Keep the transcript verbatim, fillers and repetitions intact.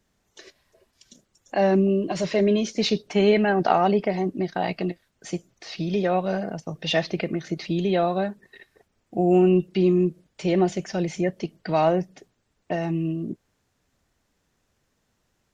Ähm, also feministische Themen und Anliegen haben mich eigentlich seit vielen Jahren, also beschäftigen mich seit vielen Jahren. Und beim Thema sexualisierte Gewalt ähm,